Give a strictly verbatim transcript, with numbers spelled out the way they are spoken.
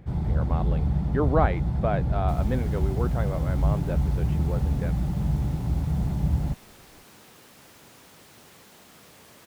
Hair modeling. You're right, but uh, a minute ago we were talking about my mom's episode. She wasn't deaf.